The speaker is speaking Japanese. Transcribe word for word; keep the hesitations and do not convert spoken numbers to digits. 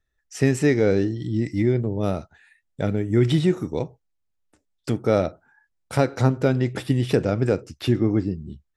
先生が言言うのは、あの四字熟語とか、か簡単に口にしちゃダメだって中国人に。